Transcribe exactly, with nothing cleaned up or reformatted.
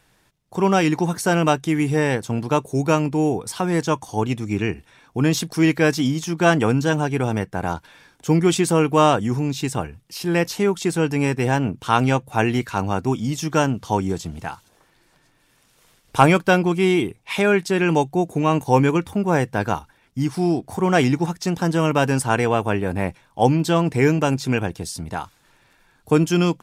코로나십구 확산을 막기 위해 정부가 고강도 사회적 거리 두기를 오는 십구 일까지 이 주간 연장하기로 함에 따라 종교시설과 유흥시설, 실내 체육시설 등에 대한 방역 관리 강화도 이 주간 더 이어집니다. 방역당국이 해열제를 먹고 공항 검역을 통과했다가 이후 코로나십구 확진 판정을 받은 사례와 관련해 엄정 대응 방침을 밝혔습니다. 권준욱